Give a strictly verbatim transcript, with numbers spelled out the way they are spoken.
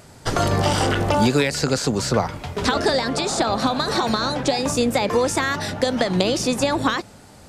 一个月吃个四五次吧。饕客两只手好忙好忙，专心在剥虾，根本没时间划。